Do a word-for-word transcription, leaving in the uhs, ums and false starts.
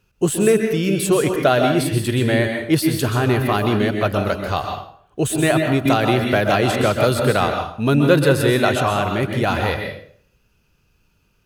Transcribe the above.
اس نے تین سو اکتالیس ہجری میں اس جہان فانی میں قدم رکھا۔ اس نے اپنی تاریخ پیدائش کا تذکرہ مندرجہ ذیل اشعار میں کیا ہے۔